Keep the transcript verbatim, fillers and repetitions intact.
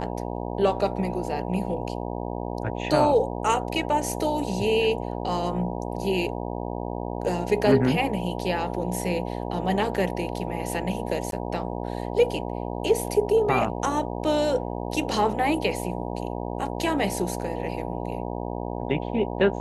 Lockup में गुजारनी होगी। अच्छा। तो आपके पास तो ये अम, ये अ, विकल्प हम्म है नहीं कि आप उनसे अ, मना कर दें कि मैं ऐसा नहीं कर सकता हूँ। लेकिन इस स्थिति में हाँ आप अ, की भावनाएं कैसी होंगी? आप क्या महसूस कर रहे होंगे? देखिए, इस